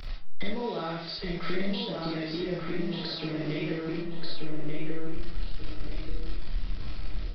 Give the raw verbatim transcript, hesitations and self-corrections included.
Emma laughed and cringed at the idea of being an exterminator, exterminator.